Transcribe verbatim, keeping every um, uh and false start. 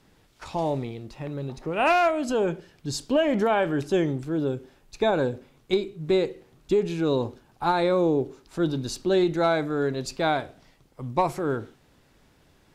call me in ten minutes going, oh, it was a display driver thing for the, it's got a eight bit digital I O for the display driver, and it's got a buffer